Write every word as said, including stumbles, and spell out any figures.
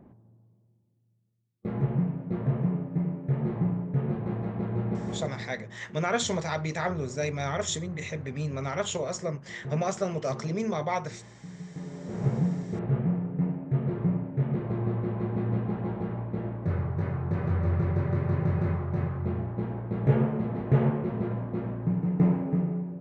مش انا حاجه، ما نعرفش هما تع- بيتعاملوا ازاي، ما نعرفش مين بيحب مين، ما نعرفش هو اصلا هما اصلا متأقلمين مع بعض في